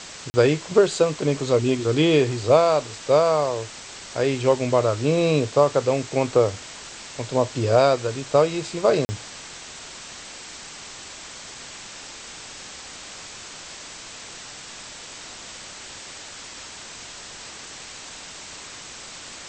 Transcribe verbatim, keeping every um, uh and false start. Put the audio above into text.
Daí conversando também com os amigos ali, risadas e tal. Aí joga um baralhinho e tal, cada um conta, conta uma piada ali e tal, e assim vai indo.